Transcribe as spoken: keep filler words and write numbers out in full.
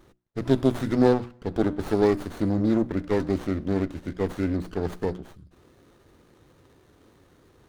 Это тот сигнал, который посылается всему миру при каждой очередной ратификации римского статуса.